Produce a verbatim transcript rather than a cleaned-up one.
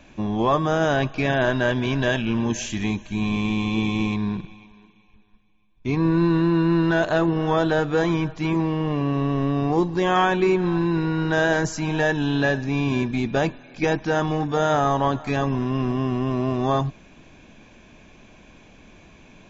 وما كان من المشركين إن أول بيت وضع للناس للذي ببكة مباركا وهو